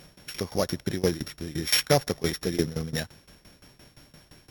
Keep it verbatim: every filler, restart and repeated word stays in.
что хватит перевозить. Есть шкаф такой старинный у меня.